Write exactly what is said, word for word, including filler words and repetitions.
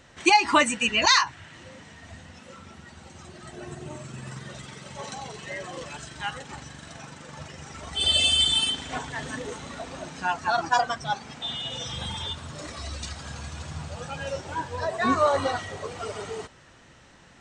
त्यही खोजिदिने ल।